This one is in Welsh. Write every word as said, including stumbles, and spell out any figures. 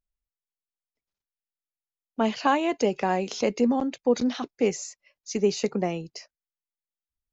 Mae rhai adegau lle dim ond bod yn hapus sydd eisiau gwneud.